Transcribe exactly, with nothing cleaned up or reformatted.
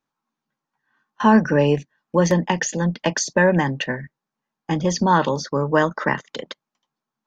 Hargrave was an excellent experimenter, and his models were well crafted.